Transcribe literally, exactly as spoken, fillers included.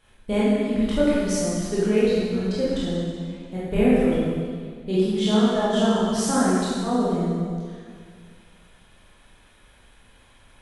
Then he betook himself to the grating on tiptoe and barefooted, making Jean Valjean a sign to follow him.